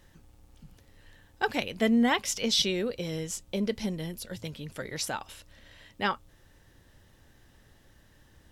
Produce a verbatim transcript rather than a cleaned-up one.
Okay, the next issue is independence or thinking for yourself. Now,